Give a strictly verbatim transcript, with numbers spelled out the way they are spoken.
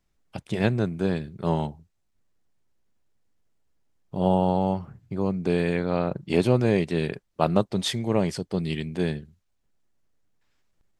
맞긴 했는데, 어, 어, 이건 내가 예전에 이제 만났던 친구랑 있었던 일인데,